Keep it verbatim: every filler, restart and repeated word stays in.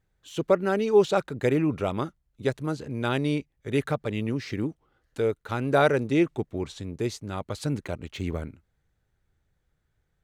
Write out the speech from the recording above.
Super نانی اوس اکھ گھریلو ڈرامہ یتھ منٛز نانی ریکھا پنٛنیو شُرٮ۪و تہٕ خانٛدار رٔنٛدھیٖر کٔپوٗر سٕنٛدِ دٔسۍ ناپسنٛد کرنہٕ چھےٚ یِوان۔